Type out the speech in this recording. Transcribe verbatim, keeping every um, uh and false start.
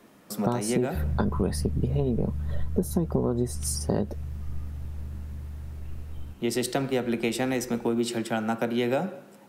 Passive aggressive behavior, the psychologist said. ये system की application है, इसमें कोई भी छेड़छाड़ ना करिएगा.